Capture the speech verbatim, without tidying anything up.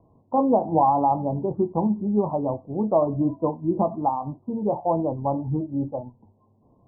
今日華南人嘅血統主要係由古代越族以及南遷嘅漢人混血而成。